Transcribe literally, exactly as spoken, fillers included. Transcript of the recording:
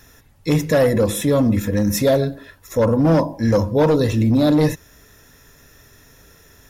Esta erosión diferencial formó los bordes lineales